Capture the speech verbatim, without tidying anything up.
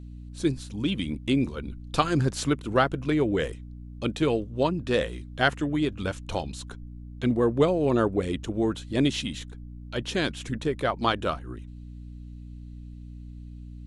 Since leaving England, time had slipped rapidly away, until one day after we had left Tomsk and were well on our way towards Yeniseysk, I chanced to take out my diary.